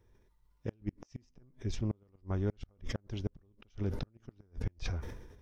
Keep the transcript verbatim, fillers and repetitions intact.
Elbit Systems es uno de los mayores fabricantes de productos electrónicos de defensa.